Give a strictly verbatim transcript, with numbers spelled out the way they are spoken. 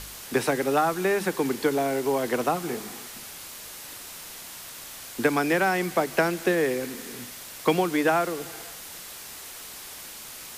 Desagradable se convirtió en algo agradable. De manera impactante, ¿cómo olvidar